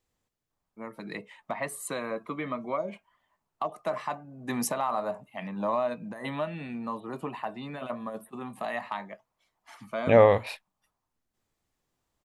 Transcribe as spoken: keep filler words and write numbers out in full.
مش عارف قد ايه بحس آه، توبي ماجواير اكتر حد مثال على ده، يعني اللي هو دايما نظرته الحزينه لما يتصدم في اي حاجه. فاهم؟ اه